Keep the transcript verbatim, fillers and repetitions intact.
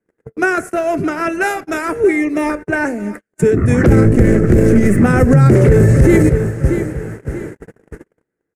My soul, my love, my wheel, my flag. To the rocket, she's my rocket.